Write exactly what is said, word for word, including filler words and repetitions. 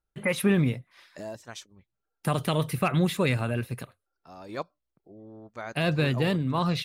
اثني عشر بالمئة اثني عشر بالمئة ترى ترى ارتفاع مو شويه هذا الفكره. آه يب. وبعد ابدا ما هو